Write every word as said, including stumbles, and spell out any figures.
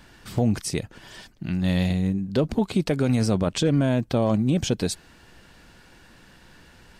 funkcję. Dopóki tego nie zobaczymy, to nie przetestujemy.